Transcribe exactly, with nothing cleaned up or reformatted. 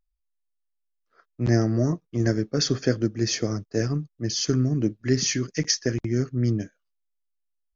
Néanmoins, il n'avait pas souffert de blessures internes, mais seulement de blessures extérieures mineures.